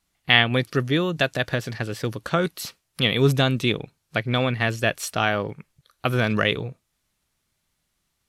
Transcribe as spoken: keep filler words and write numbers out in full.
And when it's revealed that that person has a silver coat, you know, it was done deal. Like, no one has that style other than Rail.